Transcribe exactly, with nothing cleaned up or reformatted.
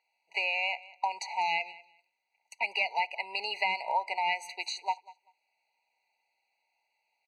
there on time and get like a minivan organised, which like